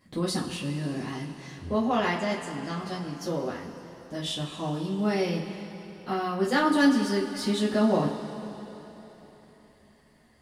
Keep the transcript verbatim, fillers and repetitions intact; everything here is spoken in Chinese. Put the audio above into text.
多想随遇而安。不过后来在整张专辑做完的时候，因为呃，我这张专辑是其实跟我